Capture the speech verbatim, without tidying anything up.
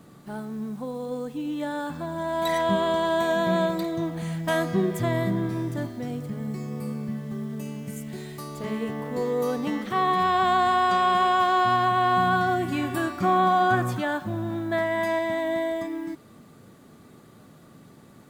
young, untended maidens, take warning how you court young men.